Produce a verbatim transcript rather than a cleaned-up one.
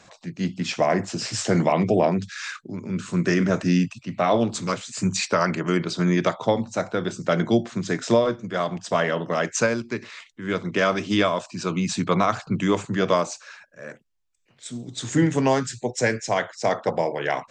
die, die, die Schweiz, das ist ein Wanderland und, und von dem her, die, die, die Bauern zum Beispiel sind sich daran gewöhnt, dass wenn ihr da kommt, sagt er, wir sind eine Gruppe von sechs Leuten, wir haben zwei oder drei Zelte, wir würden gerne hier auf dieser Wiese übernachten, dürfen wir das? Äh, zu, zu fünfundneunzig Prozent sagt, sagt der Bauer ja.